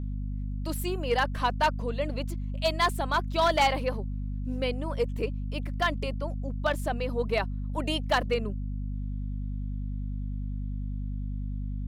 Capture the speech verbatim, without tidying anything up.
ਤੁਸੀਂ ਮੇਰਾ ਖਾਤਾ ਖੋਲ੍ਹਣ ਵਿੱਚ ਇੰਨਾ ਸਮਾਂ ਕਿਉਂ ਲੈ ਰਹੇ ਹੋ? ਮੈਨੂੰ ਇੱਥੇ ਇੱਕ ਘੰਟੇ ਤੋਂ ਉੱਪਰ ਸਮੇਂ ਹੋ ਗਿਆ ਉਡੀਕ ਕਰਦੇ ਨੂੰ।